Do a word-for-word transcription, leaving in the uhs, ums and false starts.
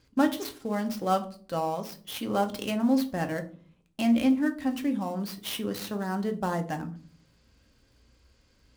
Much as Florence loved dolls, she loved animals better, and in her country homes she was surrounded by them.